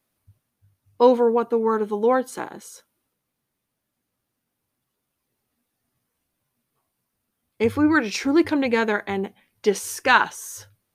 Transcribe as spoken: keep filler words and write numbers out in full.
over what the word of the Lord says. If we were to truly come together and discuss